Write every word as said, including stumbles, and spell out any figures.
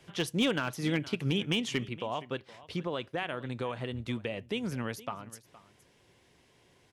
just neo-Nazis, you're going to take ma- mainstream people off, but people like that are going to go ahead and do bad things in response.